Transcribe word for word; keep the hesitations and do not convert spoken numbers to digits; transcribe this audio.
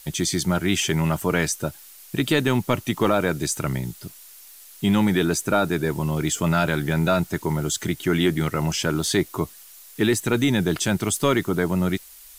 e ci si smarrisce in una foresta richiede un particolare addestramento. I nomi delle strade devono risuonare al viandante come lo scricchiolio di un ramoscello secco e le stradine del centro storico devono